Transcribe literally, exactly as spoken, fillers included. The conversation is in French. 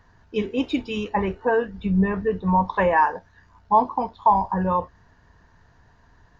Il étudie à l'École du meuble de Montréal, rencontrant alors